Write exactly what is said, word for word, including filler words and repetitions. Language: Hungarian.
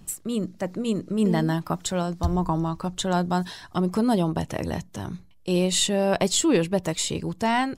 mind, tehát mind, mindennel kapcsolatban, magammal kapcsolatban, amikor nagyon beteg lettem. És egy súlyos betegség után